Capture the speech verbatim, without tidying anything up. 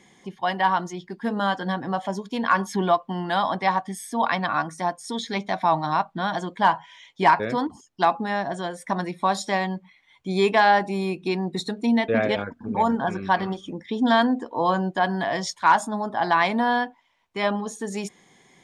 Die Freunde haben sich gekümmert und haben immer versucht, ihn anzulocken, ne? Und der hatte so eine Angst, der hat so schlechte Erfahrungen gehabt, ne? Also klar, Jagdhund, okay. Glaub mir, also das kann man sich vorstellen, die Jäger, die gehen bestimmt nicht nett ja, mit ihren ja, Hunden, also mhm. gerade nicht in Griechenland. Und dann äh, Straßenhund alleine, der musste sich